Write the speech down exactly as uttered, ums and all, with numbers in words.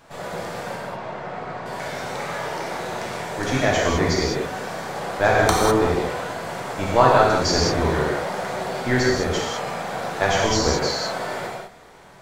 Rajiv from Big City. Back and forth in. He flied out to the center fielder. Here's the pitch. Ashwin swings.